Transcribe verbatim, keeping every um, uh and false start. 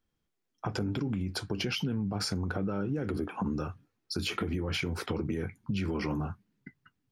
A ten drugi, co pociesznym basem gada, jak wygląda? Zaciekawiła się w torbie dziwożona.